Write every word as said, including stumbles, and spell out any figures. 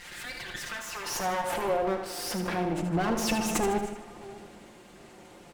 free to express yourself, you are not some kind of monster state.